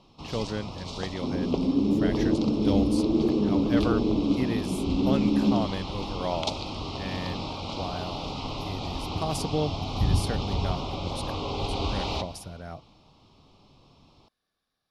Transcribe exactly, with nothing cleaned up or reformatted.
children and Radiohead fractures in adults. However, it is uncommon overall, and while it is possible, it is certainly not the most common. So we're going to cross that out.